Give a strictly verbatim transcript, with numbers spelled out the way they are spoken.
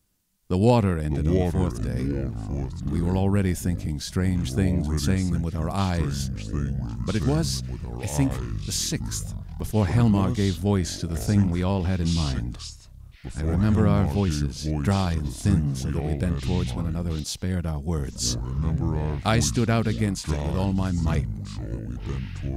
The water ended the water on the fourth day. Fourth we were already thinking strange things and saying them with our eyes. But it was, I think, the sixth before Helmar gave voice to the thing we all had in mind. I remember our voices, dry and thin, so that we bent towards one another and spared our words. I stood out against it with all my might.